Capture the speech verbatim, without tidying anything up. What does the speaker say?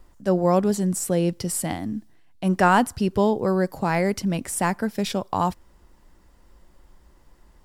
the world was enslaved to sin, and God's people were required to make sacrificial offerings